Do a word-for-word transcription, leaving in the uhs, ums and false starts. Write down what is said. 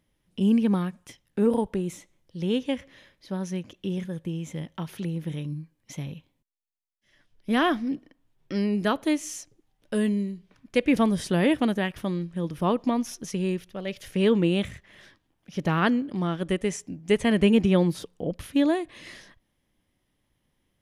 eengemaakt Europees leger, zoals ik eerder deze aflevering zei. Ja, dat is een tipje van de sluier van het werk van Hilde Voutmans. Ze heeft wellicht veel meer gedaan, maar dit, is, dit zijn de dingen die ons opvielen.